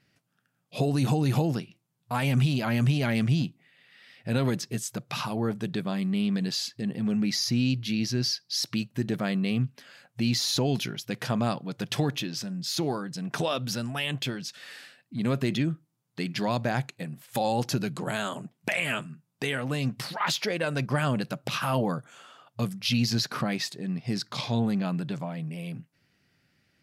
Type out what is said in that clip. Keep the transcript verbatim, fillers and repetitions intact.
Holy, holy, holy. I am he, I am he, I am he. In other words, it's the power of the divine name. And, and, and when we see Jesus speak the divine name, these soldiers that come out with the torches and swords and clubs and lanterns, you know what they do? They draw back and fall to the ground. Bam! They are laying prostrate on the ground at the power of Jesus Christ and his calling on the divine name.